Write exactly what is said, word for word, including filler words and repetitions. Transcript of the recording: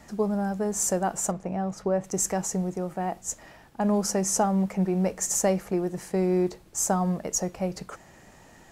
than others, so that's something else worth discussing with your vets. And also some can be mixed safely with the food, some it's okay to